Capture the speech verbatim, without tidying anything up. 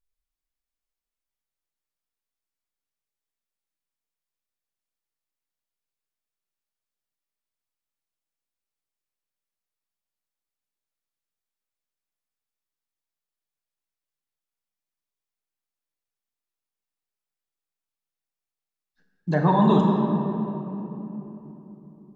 দেখো বন্ধু,